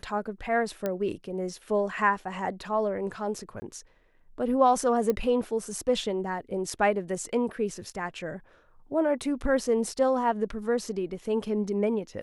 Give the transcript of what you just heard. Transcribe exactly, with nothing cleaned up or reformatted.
talk of Paris for a week and is full half a had taller in consequence, but who also has a painful suspicion that, in spite of this increase of stature, one or two persons still have the perversity to think him diminutive.